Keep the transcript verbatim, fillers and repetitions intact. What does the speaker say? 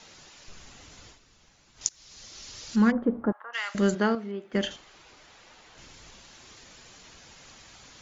Мальчик, который обуздал ветер.